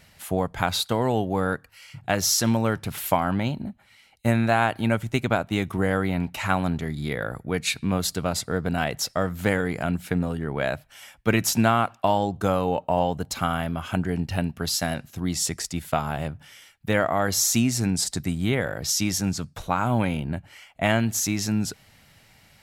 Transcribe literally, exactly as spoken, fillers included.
for pastoral work as similar to farming, in that, you know, if you think about the agrarian calendar year, which most of us urbanites are very unfamiliar with, but it's not all go all the time, one hundred ten percent, three sixty-five. There are seasons to the year, seasons of plowing and seasons